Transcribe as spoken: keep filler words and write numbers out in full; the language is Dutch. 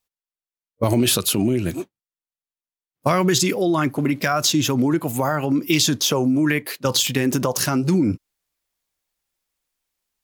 Waarom is dat zo moeilijk? Waarom is die online communicatie zo moeilijk? Of waarom is het zo moeilijk dat studenten dat gaan doen?